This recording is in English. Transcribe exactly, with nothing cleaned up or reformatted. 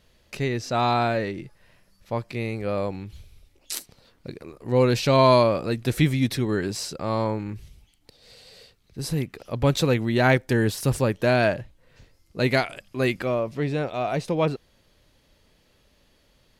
K S I, fucking um, Rhoda Shaw, like the FIFA YouTubers. Um, there's like a bunch of like reactors, stuff like that. Like I like uh for example, uh, I still watch.